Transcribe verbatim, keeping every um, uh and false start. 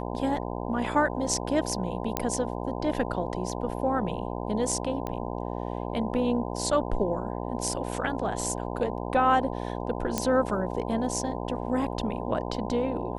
Yet my heart misgives me because of the difficulties before me in escaping, and being so poor and so friendless. Oh, good God, the preserver of the innocent, direct me what to do.